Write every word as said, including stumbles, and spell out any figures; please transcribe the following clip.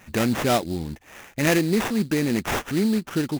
gunshot wound, and had initially been in extremely critical